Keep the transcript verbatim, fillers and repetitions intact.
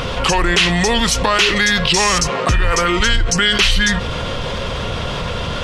Caught in the movie, Spike Lee joint. I got a lit bitch, she